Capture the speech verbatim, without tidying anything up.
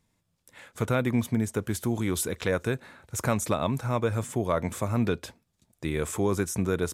Verteidigungsminister Pistorius erklärte, das Kanzleramt habe hervorragend verhandelt. Der Vorsitzende des